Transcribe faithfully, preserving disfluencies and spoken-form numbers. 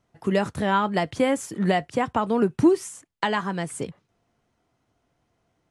La couleur très rare de la pièce, la pierre, pardon, le pousse à la ramasser.